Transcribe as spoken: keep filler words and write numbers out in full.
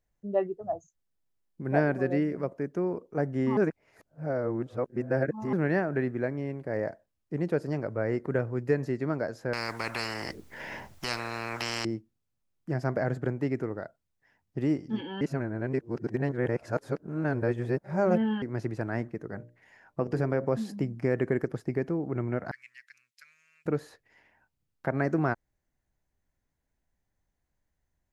Enggak gitu nggak sih? Benar, Nggak jadi boleh. waktu itu lagi uh, pindah sebenarnya udah dibilangin kayak ini cuacanya nggak baik, udah hujan sih, cuma nggak sebadai yang di yang sampai harus berhenti gitu loh kak. Jadi sebenarnya di satu nanda justru hal masih bisa naik gitu kan. Waktu sampai pos tiga dekat-dekat pos tiga tuh benar-benar anginnya kenceng terus karena itu